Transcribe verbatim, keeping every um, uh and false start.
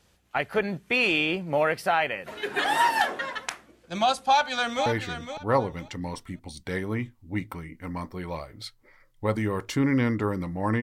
I couldn't be more excited. The most popular movie. Relevant to most people's daily, weekly, and monthly lives. Whether you're tuning in during the morning